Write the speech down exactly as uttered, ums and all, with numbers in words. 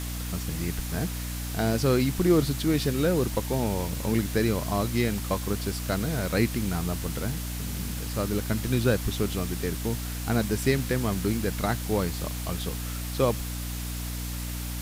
நான் செஞ்சுக்கிட்டு இருந்தேன். ஸோ இப்படி ஒரு சுச்சுவேஷனில் ஒரு பக்கம் உங்களுக்கு தெரியும் ஆகி அண்ட் காக்ரோச்சஸ்க்கான ரைட்டிங் நான் தான் பண்ணுறேன். ஸோ அதில் கண்டினியூஸாக எபிசோட்ஸ் வந்துகிட்டே இருக்கும். And at the same time I'm doing the track voice also. So